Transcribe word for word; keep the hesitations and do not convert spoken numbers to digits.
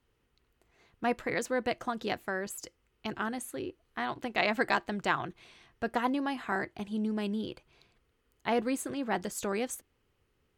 My prayers were a bit clunky at first, and honestly, I don't think I ever got them down, but God knew my heart and He knew my need. I had recently read the story of